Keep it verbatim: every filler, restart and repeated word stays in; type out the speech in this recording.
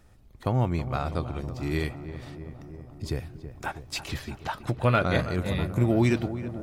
경험이 많아서 그런지 이제 나는 지킬 수 있다. 굳건하게. 네, 이렇게. 네. 그리고 오히려 또